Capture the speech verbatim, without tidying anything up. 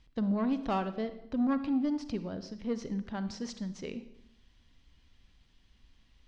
The more he thought of it, the more convinced he was of his inconsistency.